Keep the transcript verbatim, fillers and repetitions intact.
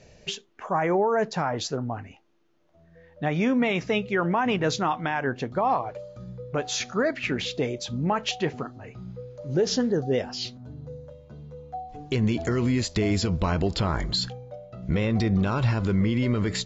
prioritize their money. Now, you may think your money does not matter to God, but Scripture states much differently. Listen to this. In the earliest days of Bible times, man did not have the medium of exchange